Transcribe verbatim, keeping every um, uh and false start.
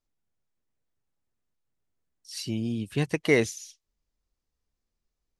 Sí, fíjate que es.